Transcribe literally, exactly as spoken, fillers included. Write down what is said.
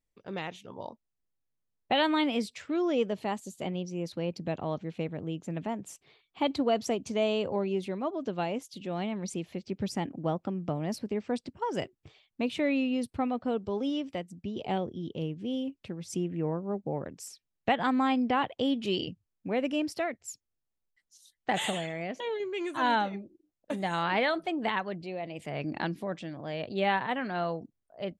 imaginable. BetOnline is truly the fastest and easiest way to bet all of your favorite leagues and events. Head to website today or use your mobile device to join and receive fifty percent welcome bonus with your first deposit. Make sure you use promo code BELIEVE, that's B L E A V, to receive your rewards. bet online dot a g, where the game starts. That's hilarious. Everything is on um, the game. No, I don't think that would do anything, unfortunately. Yeah, I don't know. It